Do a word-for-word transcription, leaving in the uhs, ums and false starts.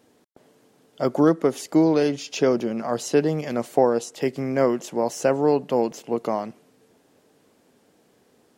A group of school-aged children are sitting in a forest taking notes while several adults look on.